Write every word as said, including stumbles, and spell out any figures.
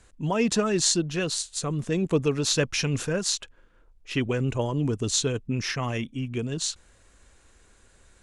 "Might I suggest something for the reception fest?" she went on with a certain shy eagerness.